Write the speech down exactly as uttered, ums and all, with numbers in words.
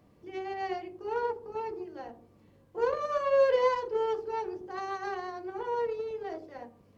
Лерко ходила, поряду сам становилася.